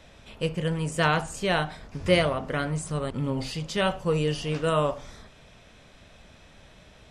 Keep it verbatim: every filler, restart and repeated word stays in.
Ekranizacija dela Branislava Nušića, koji je živeo